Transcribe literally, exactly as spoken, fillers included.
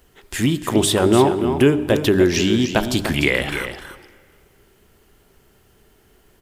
puis concernant deux pathologies particulières.